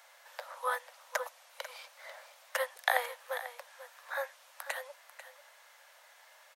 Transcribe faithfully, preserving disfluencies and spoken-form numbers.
huan tuk i kan ei man man kan.